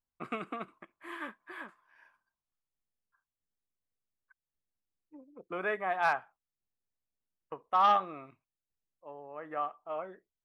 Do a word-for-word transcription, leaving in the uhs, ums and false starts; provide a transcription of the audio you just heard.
รู้ได้ไงอ่ะถูกต้องโอ้ยเยอะเอ้ย